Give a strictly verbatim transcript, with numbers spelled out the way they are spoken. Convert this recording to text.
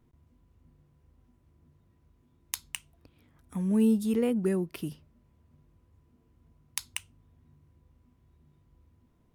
Àwọn igi lẹ́gbẹ̀ẹ́ òkè.